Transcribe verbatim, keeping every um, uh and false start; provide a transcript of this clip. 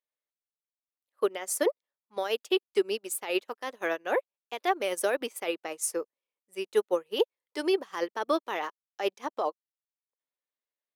শুনাচোন, মই ঠিক তুমি বিচাৰি থকা ধৰণৰ এটা মেজৰ বিচাৰি পাইছোঁ যিটো পঢ়ি তুমি ভাল পাব পাৰা। অধ্যাপক